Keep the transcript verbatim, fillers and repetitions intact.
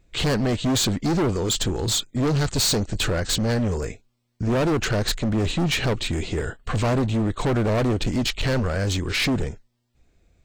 can't make use of either of those tools, you'll have to sync the tracks manually. The audio tracks can be a huge help to you here, provided you recorded audio to each camera as you were shooting.